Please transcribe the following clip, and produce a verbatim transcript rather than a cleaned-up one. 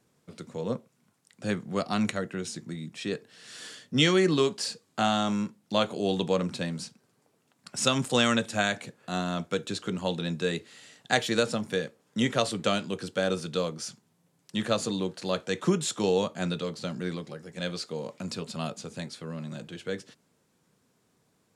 to call it. They were uncharacteristically shit. Newey looked um, like all the bottom teams. Some flair and attack, uh, but just couldn't hold it in D. Actually, that's unfair. Newcastle don't look as bad as the Dogs. Newcastle looked like they could score, and the Dogs don't really look like they can ever score until tonight. So thanks for ruining that, douchebags.